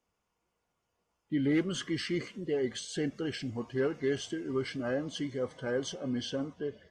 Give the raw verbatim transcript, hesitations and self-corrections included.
Die Lebensgeschichten der exzentrischen Hotelgäste überschneiden sich auf teils amüsante